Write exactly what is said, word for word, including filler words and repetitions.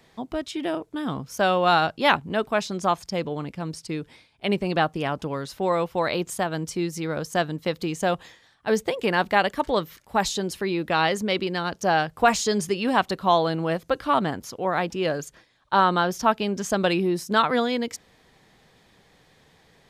I'll bet you don't know. So, uh, yeah, no questions off the table when it comes to anything about the outdoors. four oh four, eight seven two, oh seven five oh. So I was thinking I've got a couple of questions for you guys, maybe not uh, questions that you have to call in with, but comments or ideas. Um, I was talking to somebody who's not really an ex-